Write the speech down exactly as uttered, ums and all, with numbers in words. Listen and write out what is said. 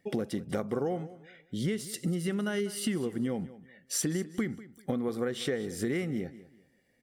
платить добром, есть неземная сила в нем. Слепым он возвращает зрение,